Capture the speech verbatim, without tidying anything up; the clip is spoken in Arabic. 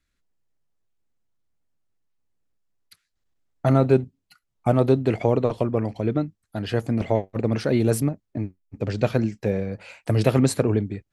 انا ضد انا ضد الحوار ده قلبا وقالبا. انا شايف ان الحوار ده ملوش اي لازمه. انت مش داخل ت... انت مش داخل مستر اولمبيا.